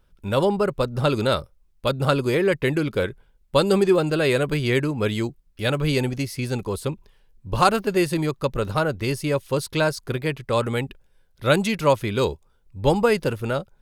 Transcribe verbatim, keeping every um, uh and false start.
November పద్నాలుగున, పద్నాలుగు ఏళ్ల టెండూల్కర్ పంతొమ్మిది వందల ఎనభై ఏడు మరియు ఎనభై ఎనిమిది సీజన్ కోసం భారతదేశం యొక్క ప్రధాన దేశీయ first class cricket tournament Ranji ట్రోఫీలో బొంబాయి తరఫున